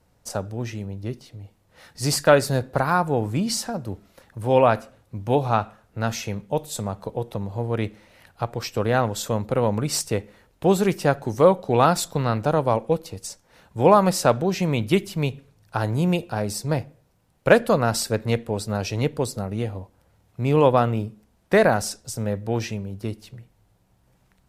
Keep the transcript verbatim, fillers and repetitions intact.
sa Božími deťmi. Získali sme právo výsadu volať Boha našim Otcom, ako o tom hovorí apoštol Ján vo svojom prvom liste. Pozrite, akú veľkú lásku nám daroval Otec. Voláme sa Božími deťmi a nimi aj sme. Preto nás svet nepozná, že nepoznal jeho. Milovaní, teraz sme Božími deťmi.